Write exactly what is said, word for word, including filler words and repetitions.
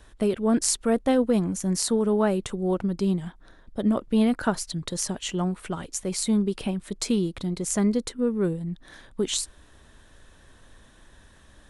They at once spread their wings and soared away toward Medina, but not being accustomed to such long flights, they soon became fatigued and descended to a ruin which